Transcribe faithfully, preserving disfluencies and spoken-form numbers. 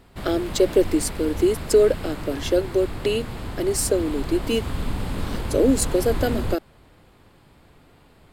आमचे प्रतिस्पर्धी चड आकर्शक बडटी आनी सवलती दित हाचो हुस्को जाता म्हाका.